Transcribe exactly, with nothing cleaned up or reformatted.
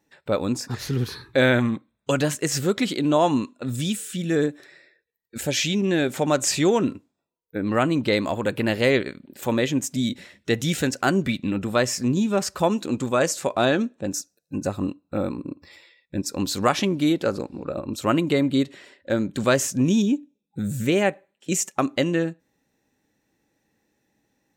bei uns. Absolut. Ähm, und das ist wirklich enorm, wie viele verschiedene Formationen im Running Game auch oder generell Formations, die der Defense anbieten und du weißt nie, was kommt und du weißt vor allem, wenn es in Sachen, ähm, wenn es ums Rushing geht, also oder ums Running Game geht, ähm, du weißt nie, wer ist am Ende